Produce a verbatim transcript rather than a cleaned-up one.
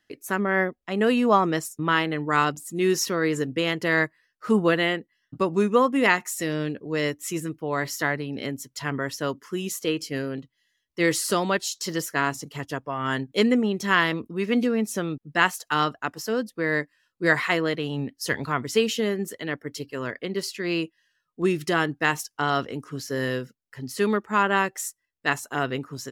It's summer. I know you all miss mine and Rob's news stories and banter. Who wouldn't? But we will be back soon with season four starting in September. So please stay tuned. There's so much to discuss and catch up on. In the meantime, we've been doing some best of episodes where we are highlighting certain conversations in a particular industry. We've done best of inclusive consumer products, best of inclusive